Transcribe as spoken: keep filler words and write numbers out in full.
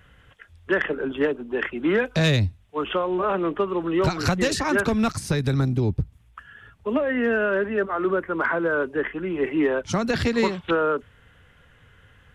داخل الجهات الداخلية. ايه وإن شاء الله ننتظروا من اليوم. قديش عندكم نقص سيد المندوب؟ والله هذه معلومات لمحلة داخلية. هي شو داخلية؟